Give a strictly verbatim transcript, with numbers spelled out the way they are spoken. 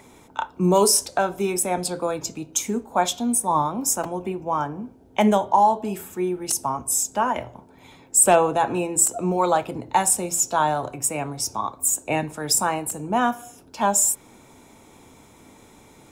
Most of the exams are going to be two questions long, some will be one, and they'll all be free response style. So that means more like an essay style exam response. And for science and math tests,